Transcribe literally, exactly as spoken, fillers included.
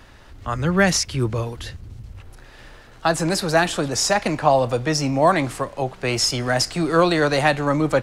on the rescue boat. Hudson, this was actually the second call of a busy morning for Oak Bay Sea Rescue. Earlier, they had to remove a